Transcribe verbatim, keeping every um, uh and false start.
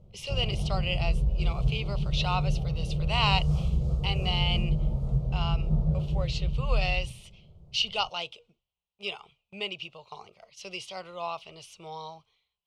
So then it started as, you know, a favor for Shabbos, for this, for that. And then um, before Shavuos, she got, like, you know, many people calling her. So they started off in a small